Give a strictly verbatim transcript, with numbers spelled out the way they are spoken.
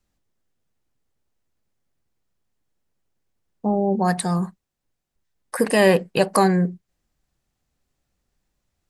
어, 맞아. 그게 약간